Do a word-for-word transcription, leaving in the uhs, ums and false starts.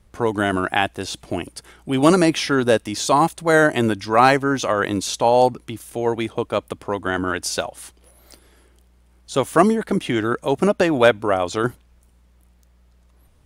programmer at this point. We want to make sure that the software and the drivers are installed before we hook up the programmer itself. So from your computer, open up a web browser